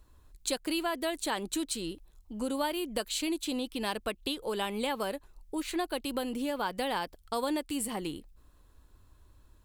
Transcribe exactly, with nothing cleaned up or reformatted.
चक्रीवादळ चांचूची गुरुवारी दक्षिण चिनी किनारपट्टी ओलांडल्यावर उष्णकटिबंधीय वादळात अवनती झाली.